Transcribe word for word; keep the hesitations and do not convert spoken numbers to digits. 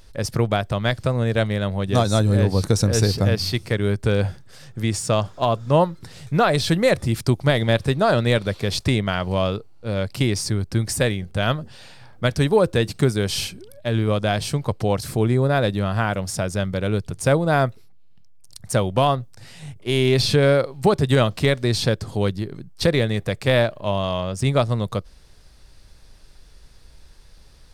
Ezt próbáltam megtanulni, remélem, hogy ez, Nagy, nagyon jó ez, volt, köszönöm ez, szépen. Ez sikerült uh, visszaadnom. Na, és hogy miért hívtuk meg? Mert egy nagyon érdekes témával uh, készültünk szerintem, mert hogy volt egy közös előadásunk a Portfóliónál, egy olyan háromszáz ember előtt a cé e u-nál, cé e u-ban, és uh, volt egy olyan kérdésed, hogy cserélnétek-e az ingatlanokat